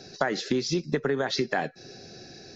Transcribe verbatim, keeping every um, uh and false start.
Espais físic de privacitat.